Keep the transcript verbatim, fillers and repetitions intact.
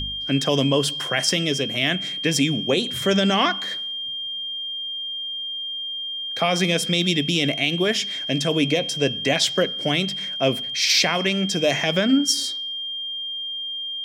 until the most pressing is at hand? Does he wait for the knock, causing us maybe to be in anguish until we get to the desperate point of shouting to the heavens?